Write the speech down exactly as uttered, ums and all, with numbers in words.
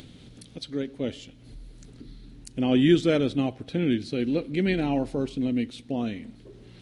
That's a great question. And I'll use that as an opportunity to say, look, give me an hour first and let me explain.